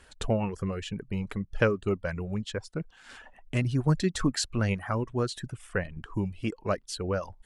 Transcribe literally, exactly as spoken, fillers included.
torn with emotion at being compelled to abandon Winchester, and he wanted to explain how it was to the friend whom he liked so well.